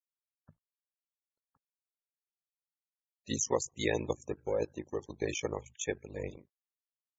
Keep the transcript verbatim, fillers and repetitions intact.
This was the end of the poetic refutation of Chapelain.